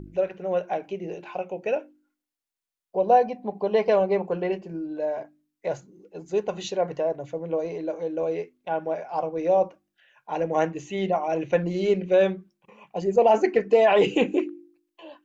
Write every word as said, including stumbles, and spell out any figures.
لدرجة إن هو أكيد اتحركوا كده. والله جيت من الكلية كده وأنا جاي من الكلية لقيت ال- يص- الزيطة في الشارع بتاعنا، فاهم اللي هو إيه اللي هو اللي هو إيه يعني مه- عربيات على مهندسين على الفنيين، فاهم، عشان يصلح السلك بتاعي.